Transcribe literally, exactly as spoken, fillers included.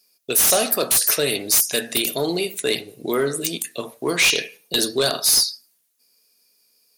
The Cyclops claims that the only thing worthy of worship is wealth.